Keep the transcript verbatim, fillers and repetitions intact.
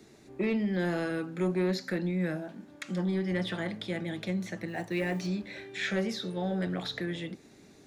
une euh, blogueuse connue euh, dans le milieu des naturels qui est américaine, qui s'appelle Latoya, dit « Je choisis souvent, même lorsque je